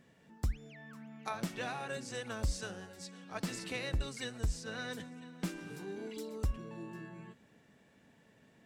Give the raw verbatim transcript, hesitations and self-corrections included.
Our daughters and our sons are just candles in the sun.